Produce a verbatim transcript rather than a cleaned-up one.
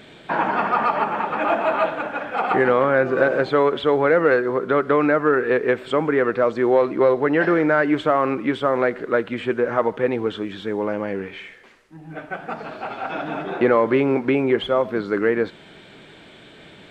You know, as, uh, so so whatever. Don't don't ever. If somebody ever tells you, well, well, when you're doing that, you sound you sound like like you should have a penny whistle. You should say, well, I'm Irish. You know, being being yourself is the greatest